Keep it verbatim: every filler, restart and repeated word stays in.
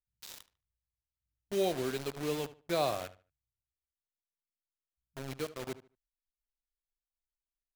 forward in the will of God when we don't know what